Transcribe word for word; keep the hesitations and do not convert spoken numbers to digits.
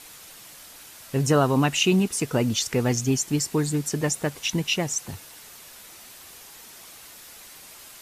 В деловом общении психологическое воздействие используется достаточно часто.